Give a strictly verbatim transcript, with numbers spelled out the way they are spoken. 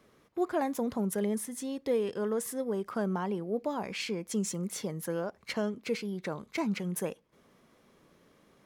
乌克兰总统泽连斯基对俄罗斯围困马里乌波尔市进行谴责，称这是一种战争罪。